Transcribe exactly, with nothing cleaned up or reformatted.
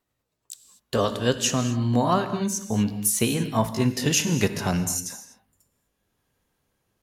Dort wird schon morgens um zehn auf den Tischen getanzt.